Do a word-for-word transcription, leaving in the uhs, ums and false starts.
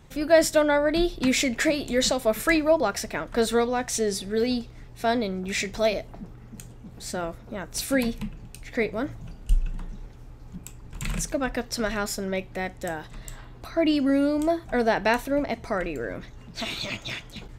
If you guys don't already, you should create yourself a free Roblox account, because Roblox is really fun and you should play it. So, yeah, it's free. Create one. Let's go back up to my house and make that uh, party room, or that bathroom, a party room.